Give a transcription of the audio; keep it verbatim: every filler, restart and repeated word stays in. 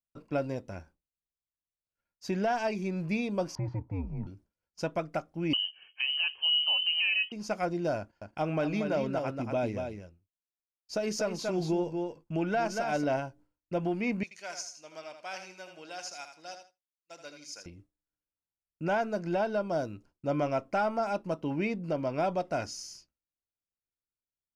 at planeta. Sila ay hindi magsisitigil sa pagtakwil sa kanila ang malinaw na katibayan. Sa isang sugo mula sa ala na bumibigkas ng mga pahinang mula sa aklat na dalisay, na naglalaman ng mga tama at matuwid na mga batas.